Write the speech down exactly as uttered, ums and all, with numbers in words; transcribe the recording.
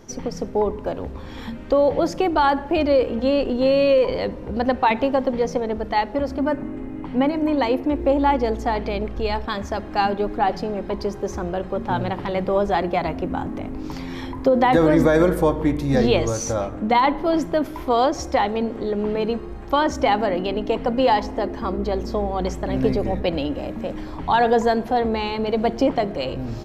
को सपोर्ट करूं। तो उसके बाद फिर ये ये मतलब पार्टी का तो जैसे मैंने बताया, फिर उसके बाद मैंने अपनी लाइफ में पहला जलसा अटेंड किया खान साहब का, जो कराची में पच्चीस दिसंबर को था, मेरा ख्याल है दो हज़ार ग्यारह की बात है। तो that was revival for PTI हुआ था। That was the first, I mean मेरी फर्स्ट एवर, यानी कि कभी आज तक हम जलसों और इस तरह की जगहों पे नहीं गए थे, और गज़नफर में मेरे बच्चे तक गए।